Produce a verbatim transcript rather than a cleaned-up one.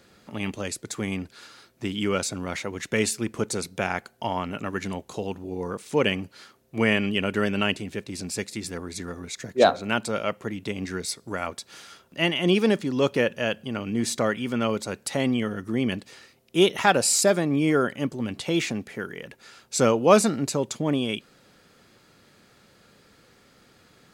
in place between the U S and Russia, which basically puts us back on an original Cold War footing when, you know, during the nineteen fifties and sixties, there were zero restrictions. Yeah. And that's a, a pretty dangerous route. And and even if you look at, at, you know, New START, even though it's a ten-year agreement, it had a seven-year implementation period. So it wasn't until twenty eighteen